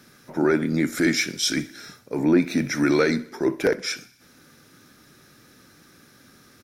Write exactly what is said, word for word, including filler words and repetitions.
operating efficiency of leakage relay protection.